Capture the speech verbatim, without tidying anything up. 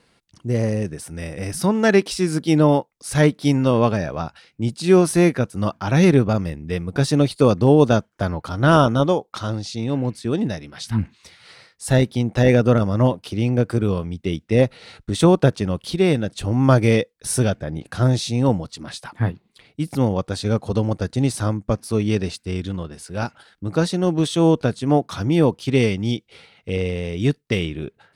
でですね、えーそんな歴史好きの最近の我が家は、日常生活のあらゆる場面で昔の人はどうだったのかななど関心を持つようになりました。うん。最近大河ドラマのキリンが来るを見ていて、武将たちの綺麗なちょんまげ姿に関心を持ちました。はい。いつも私が子供たちに散髪を家でしているのですが、昔の武将たちも髪をきれいに、えー、結っている